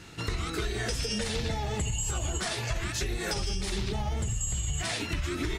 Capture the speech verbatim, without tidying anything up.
Hey, did you hear?